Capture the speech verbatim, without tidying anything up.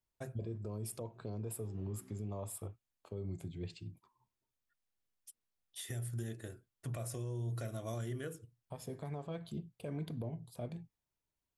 paredões tocando essas músicas e, nossa, foi muito divertido. Que ia fuder, cara. Tu passou o carnaval aí mesmo? Passei o carnaval aqui, que é muito bom, sabe?